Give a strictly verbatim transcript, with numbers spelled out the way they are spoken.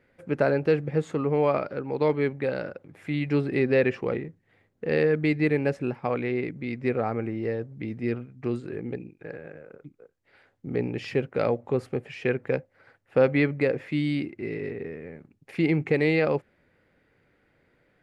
بتاع الانتاج بحسه اللي هو الموضوع بيبقى فيه جزء اداري شويه. آه، بيدير الناس اللي حواليه، بيدير عمليات، بيدير جزء من آه، من الشركه او قسم في الشركه. فبيبقى في آه، في امكانيه او